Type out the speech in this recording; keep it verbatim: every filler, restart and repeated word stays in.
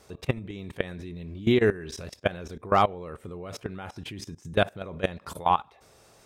the Tin Bean fanzine in years I spent as a growler for the Western Massachusetts death metal band Clot.